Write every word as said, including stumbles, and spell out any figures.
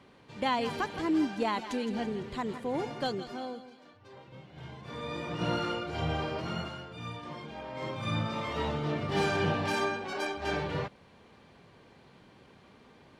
Đài Phát thanh và Truyền hình thành phố Cần Thơ.